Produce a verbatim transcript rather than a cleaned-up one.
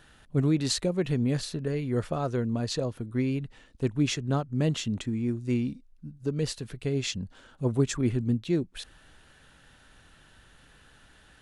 When we discovered him yesterday, your father and myself agreed that we should not mention to you the the mystification of which we had been dupes.